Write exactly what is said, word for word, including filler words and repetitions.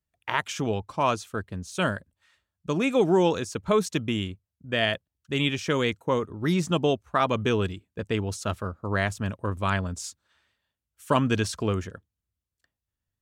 actual cause for concern. The legal rule is supposed to be that they need to show a, quote, reasonable probability that they will suffer harassment or violence from the disclosure.